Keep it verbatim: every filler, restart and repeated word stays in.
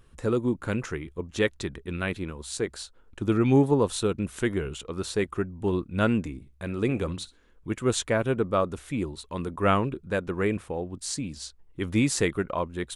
Telugu country objected in nineteen oh six to the removal of certain figures of the sacred bull Nandi and lingams which were scattered about the fields on the ground that the rainfall would cease if these sacred objects